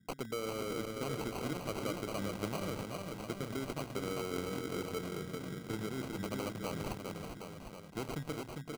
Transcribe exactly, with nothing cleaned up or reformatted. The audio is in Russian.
это